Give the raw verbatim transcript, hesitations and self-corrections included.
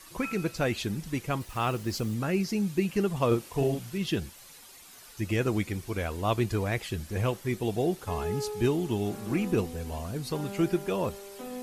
Quick invitation to become part of this amazing beacon of hope called Vision. Together we can put our love into action to help people of all kinds build or rebuild their lives on the truth of God.